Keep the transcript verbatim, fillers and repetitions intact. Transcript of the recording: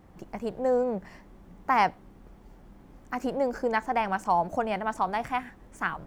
อาทิตย์นึงแต่อาทิตย์นึงคือนักแสดงมาซ้อมคนนี้มาซ้อมได้แค่สาม